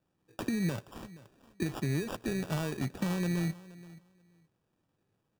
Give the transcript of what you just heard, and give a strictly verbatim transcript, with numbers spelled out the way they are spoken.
too much. It's risking our economy